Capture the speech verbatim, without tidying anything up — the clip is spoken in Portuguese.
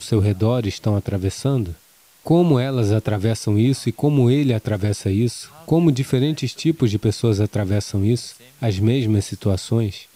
ao seu redor estão atravessando? Como elas atravessam isso e como ele atravessa isso? Como diferentes tipos de pessoas atravessam isso? As mesmas situações?